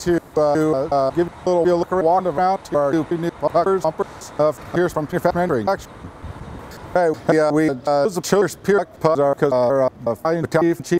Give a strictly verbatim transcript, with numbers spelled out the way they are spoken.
to uh, uh, give you a little look around around to our new bumpers, bumpers of here's from manufacturing. Okay, we uh, we uh, the children's peer because our uh, fine chief